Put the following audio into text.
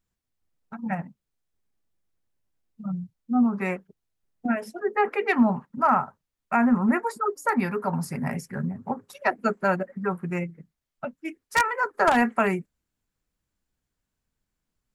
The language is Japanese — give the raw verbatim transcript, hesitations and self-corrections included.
はい。うん、なので、はい、それだけでも、まあ、あ、でも梅干しの大きさによるかもしれないですけどね。大きいやつだったら大丈夫で、まあちっちゃめだったらやっぱり